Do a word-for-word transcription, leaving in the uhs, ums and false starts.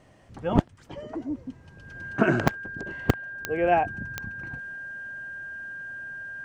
Film it. Look at that.